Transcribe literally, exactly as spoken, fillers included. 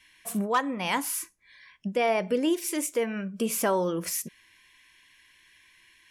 oneness, the belief system dissolves.